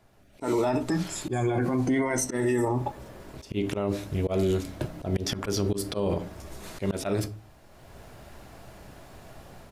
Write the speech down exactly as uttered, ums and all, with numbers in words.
saludarte y hablar contigo, este Diego. Sí, claro, igual también siempre es un gusto que me sales